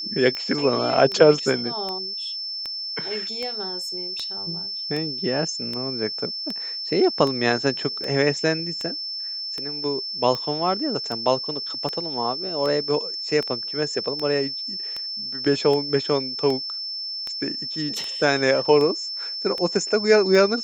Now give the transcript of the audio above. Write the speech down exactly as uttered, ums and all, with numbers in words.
Yakışır sana. Açar seni. Olmuş. Ay, giyemez miyim şalvar? He, giyersin, ne olacak tabii. Şey yapalım yani, sen çok heveslendiysen senin bu balkon vardı ya, zaten balkonu kapatalım abi. Oraya bir şey yapalım, kümes yapalım. Oraya beş on beş on tavuk, işte iki, iki tane horoz. Sen o sesle uyan, uyanırsın.